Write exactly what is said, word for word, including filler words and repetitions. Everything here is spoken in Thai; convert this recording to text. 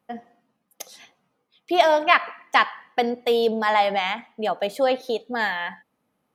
พี่เอิร์กอยากจัดเป็นธีมอะไรไหมเดี๋ยวไปช่วยคิดมา